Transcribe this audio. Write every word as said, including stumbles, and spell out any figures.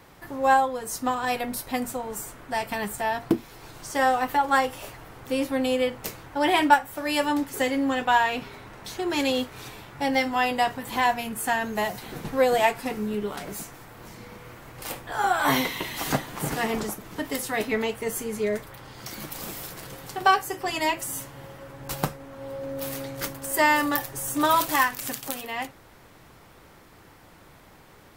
well with small items, pencils, that kind of stuff. So I felt like these were needed. I went ahead and bought three of them because I didn't want to buy too many and then wind up with having some that really I couldn't utilize. Ugh. Let's go ahead and just put this right here, make this easier. A box of Kleenex. Some small packs of Kleenex.